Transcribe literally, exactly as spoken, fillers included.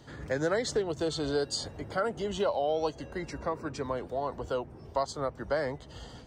And the nice thing with this is it's, it kind of gives you all like the creature comforts you might want without busting up your bank.